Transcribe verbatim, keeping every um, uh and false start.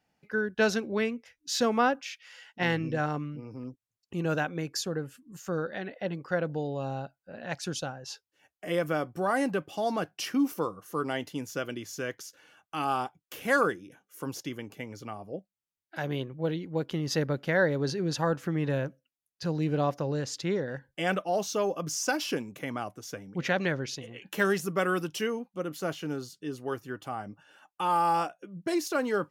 doesn't wink so much. And, mm-hmm. um, mm-hmm. you know, that makes sort of for an, an incredible uh, exercise. I have a Brian De Palma twofer for nineteen seventy-six. Uh, Carrie from Stephen King's novel. I mean, what do you, what can you say about Carrie? It was it was hard for me to to leave it off the list here. And also Obsession came out the same year, which I've never seen. Carrie's the better of the two, but Obsession is is worth your time. Uh, based on your